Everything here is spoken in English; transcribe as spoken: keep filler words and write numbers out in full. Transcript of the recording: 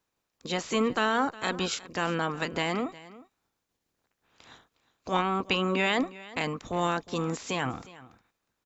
Jacinta Abisheganawaden, Guang Bingyuan, and Po Kinxiang.